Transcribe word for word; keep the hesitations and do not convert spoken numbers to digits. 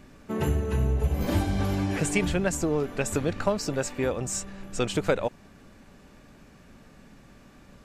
Christine, schön, dass du, dass du mitkommst und dass wir uns so ein Stück weit auch